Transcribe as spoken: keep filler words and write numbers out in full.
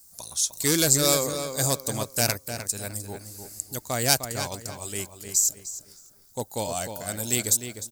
valossa. Kyllä se on ehdottoman tärkeää, sillä niin kuin joka jätkä on oltava liikkeessä koko aika ja ne liikes